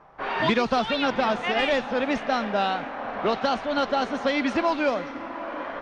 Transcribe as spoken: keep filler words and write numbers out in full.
Bir rotasyon hatası. Evet, Sırbistan'da rotasyon hatası, sayı bizim oluyor.